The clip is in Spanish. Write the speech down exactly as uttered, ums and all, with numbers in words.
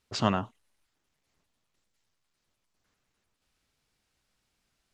persona.